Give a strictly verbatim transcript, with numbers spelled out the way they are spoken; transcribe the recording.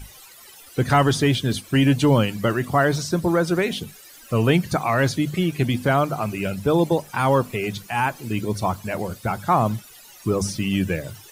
The conversation is free to join, but requires a simple reservation. The link to R S V P can be found on the Unbillable Hour page at legal talk network dot com. We'll see you there.